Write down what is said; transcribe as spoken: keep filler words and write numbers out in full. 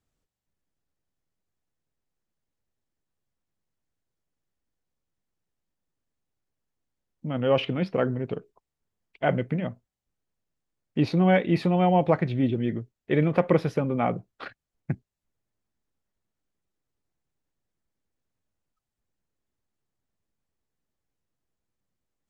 Mano, eu acho que não estraga o monitor. É a minha opinião. Isso não é, isso não é uma placa de vídeo, amigo. Ele não tá processando nada.